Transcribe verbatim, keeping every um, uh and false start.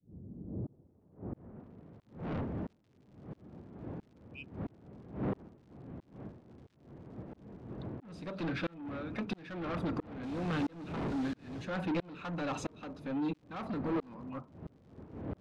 بس كابتن هشام كابتن هشام يعرفنا كله، يعني يوم ما هيجامل حد يعني مش عارف يجامل حد على حساب حد، فاهمني؟ يعرفنا كله والله.